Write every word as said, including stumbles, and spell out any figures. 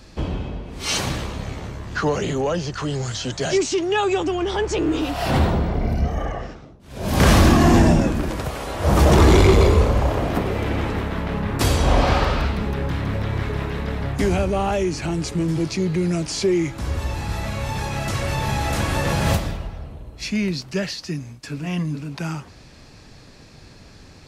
Who are you? Why does the Queen want you dead? You should know you're the one hunting me! You have eyes, huntsman, but you do not see. She is destined to end the dark.